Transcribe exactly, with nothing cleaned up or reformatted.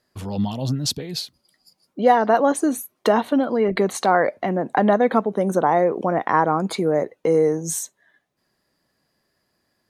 role models in this space? Yeah, that list is definitely a good start. And then another couple things that I want to add on to it is